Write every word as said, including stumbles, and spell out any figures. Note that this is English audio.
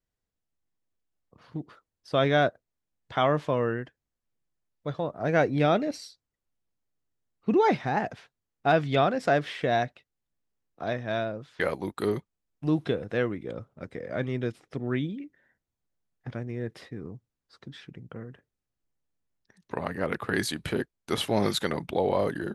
Who- So I got power forward. Wait, hold on. I got Giannis. Who do I have? I have Giannis. I have Shaq. I have Got Luca. Luca. There we go. Okay, I need a three and I need a two. It's a good shooting guard. Bro, I got a crazy pick. This one is gonna blow out your